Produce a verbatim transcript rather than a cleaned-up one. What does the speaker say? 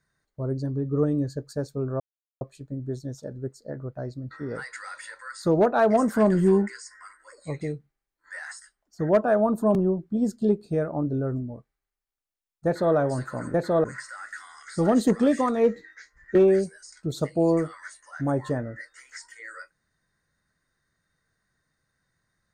For example, growing a successful dropshipping business at Wix advertisement here. So what I want from you, okay, so what I want from you, please click here on the learn more. That's all I want from you. That's all. So once you click on it, pay to support my channel.